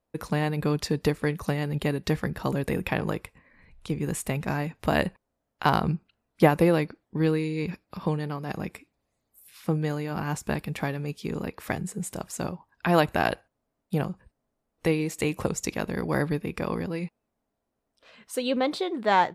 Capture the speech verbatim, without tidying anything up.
the clan and go to a different clan and get a different color, they kind of like give you the stank eye. But um yeah, they like really hone in on that like familial aspect and try to make you like friends and stuff. So I like that, you know, they stay close together wherever they go, really. So you mentioned that